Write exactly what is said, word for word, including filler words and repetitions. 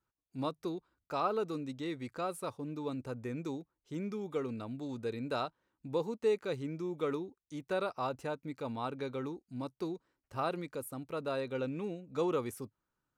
ಮತ್ತು ಕಾಲದೊಂದಿಗೆ ವಿಕಾಸ ಹೊಂದುವಂಥದ್ದೆಂದು ಹಿಂದೂಗಳು ನಂಬುವುದರಿಂದ ಬಹುತೇಕ ಹಿಂದೂಗಳು ಇತರ ಆಧ್ಯಾತ್ಮಿಕ ಮಾರ್ಗಗಳು ಮತ್ತು ಧಾರ್ಮಿಕ ಸಂಪ್ರದಾಯಗಳನ್ನೂ ಗೌರವಿಸುತ್